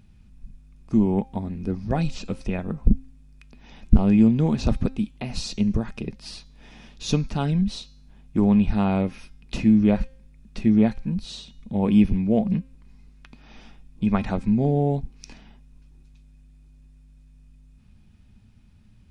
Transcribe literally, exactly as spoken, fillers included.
go on the right of the arrow. Now you'll notice I've put the S in brackets. Sometimes you only have two, reac two reactants, or even one. You might have more.